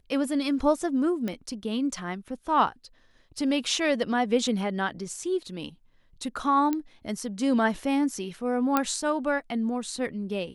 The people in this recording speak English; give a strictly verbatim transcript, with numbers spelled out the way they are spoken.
It was an impulsive movement to gain time for thought, to make sure that my vision had not deceived me, to calm and subdue my fancy for a more sober and more certain gaze.